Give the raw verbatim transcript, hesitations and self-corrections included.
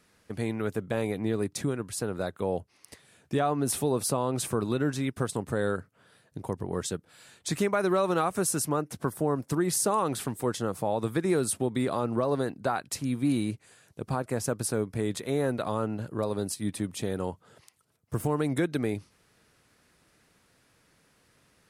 campaign with a bang at nearly two hundred percent of that goal. The album is full of songs for liturgy, personal prayer, and corporate worship. She came by the Relevant office this month to perform three songs from Fortunate Fall. The videos will be on relevant dot t v, the podcast episode page, and on Relevant's YouTube channel. Performing Good to Me.